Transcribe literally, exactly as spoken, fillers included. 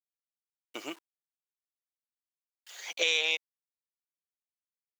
Ujú. Eh